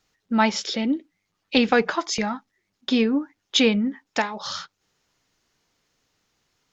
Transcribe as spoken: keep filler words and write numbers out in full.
maes llyn, ei foicotio, giw, gin, dawch.